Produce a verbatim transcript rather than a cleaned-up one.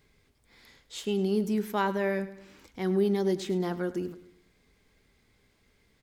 She needs you, Father, and we know that you never leave